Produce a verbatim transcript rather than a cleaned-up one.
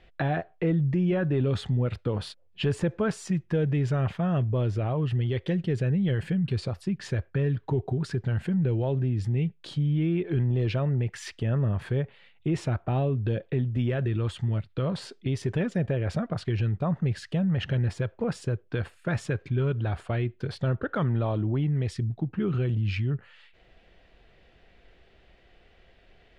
à El Día de los Muertos. Je ne sais pas si tu as des enfants en bas âge, mais il y a quelques années, il y a un film qui est sorti qui s'appelle Coco. C'est un film de Walt Disney qui est une légende mexicaine, en fait, et ça parle de El Día de los Muertos. Et c'est très intéressant parce que j'ai une tante mexicaine, mais je ne connaissais pas cette facette-là de la fête. C'est un peu comme l'Halloween, mais c'est beaucoup plus religieux.